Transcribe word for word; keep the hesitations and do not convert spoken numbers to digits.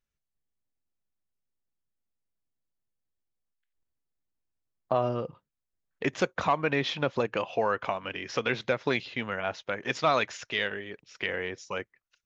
Uh, it's a combination of like a horror comedy, so there's definitely humor aspect. It's not like scary, scary. It's like